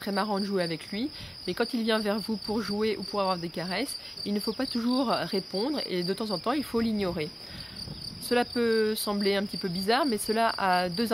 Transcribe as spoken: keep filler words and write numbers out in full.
Très marrant de jouer avec lui, mais quand il vient vers vous pour jouer ou pour avoir des caresses, il ne faut pas toujours répondre et de temps en temps il faut l'ignorer. Cela peut sembler un petit peu bizarre, mais cela a deux